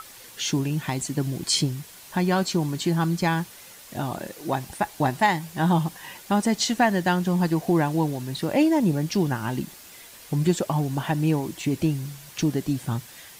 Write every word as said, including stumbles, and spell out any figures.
属灵孩子的母亲，她邀请我们去他们家呃晚饭晚饭，然后然后在吃饭的当中，她就忽然问我们说，诶，那你们住哪里？我们就说哦，我们还没有决定住的地方。